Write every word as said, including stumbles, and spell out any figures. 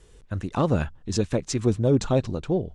and the other is effective with no title at all.